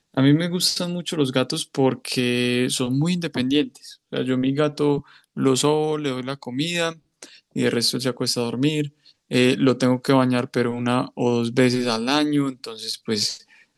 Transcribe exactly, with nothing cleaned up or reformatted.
A mí me gustan mucho los gatos porque son muy independientes. O sea, yo mi gato lo sobo, le doy la comida y el resto se acuesta a dormir. Eh, lo tengo que bañar, pero una o dos veces al año. Entonces, pues